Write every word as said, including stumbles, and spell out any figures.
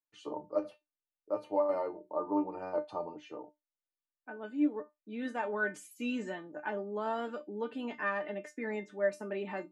So that's that's why I I really want to have Tom on the show. I love you use that word seasoned. I love looking at an experience where somebody has